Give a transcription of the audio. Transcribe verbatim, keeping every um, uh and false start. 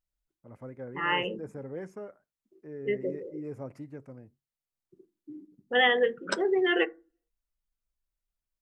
A la fábrica de vino, Ay. de cerveza eh, y, de, y de salchichas también. Para las salchichas de la